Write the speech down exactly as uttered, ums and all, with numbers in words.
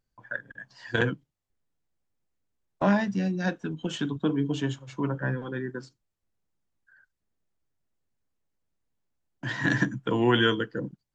حاجة يعني، فاهم؟ اه عادي يعني، حتى بيخش الدكتور بيخش يشرحه لك عادي ولا ليه لازمة. طب قول يلا كمل.